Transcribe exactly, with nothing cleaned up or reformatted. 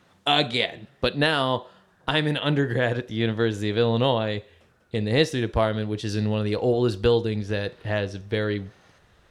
again. But now I'm an undergrad at the University of Illinois in the history department, which is in one of the oldest buildings that has very